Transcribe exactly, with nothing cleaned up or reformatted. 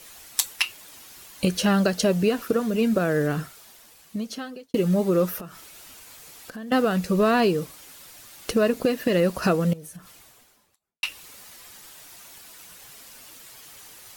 Ekyanga kya Biafra omuri Mbarara n'ekyanga ekirimu oburofa kandi abantu baayo tibarikwefeerayo kuhaboneza.